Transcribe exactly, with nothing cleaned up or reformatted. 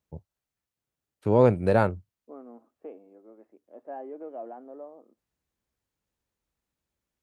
Supongo que entenderán. Bueno, sí, yo creo que sí. O sea, yo creo que hablándolo